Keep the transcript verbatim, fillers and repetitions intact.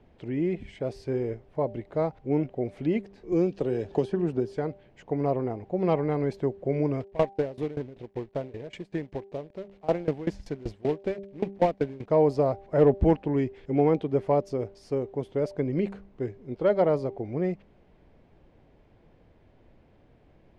trăi și a se fabrica un conflict între Consiliul Județean și Comuna Runeanu. Comuna Runeanu este o comună parte a zonei metropolitane și este importantă, are nevoie să se dezvolte, nu poate din cauza aeroportului în momentul de față să construiască nimic pe întreaga rază a comunei.